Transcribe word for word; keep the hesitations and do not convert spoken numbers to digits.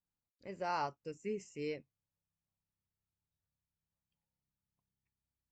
Esatto, sì, sì.